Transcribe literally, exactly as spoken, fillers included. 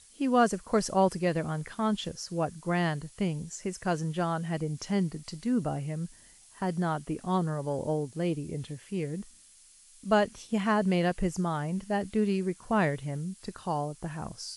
He was, of course, altogether unconscious what grand things his cousin John had intended to do by him, had not the honourable old lady interfered; but he had made up his mind that duty required him to call at the house.